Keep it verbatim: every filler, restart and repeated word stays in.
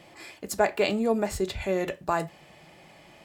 It's about getting your message heard by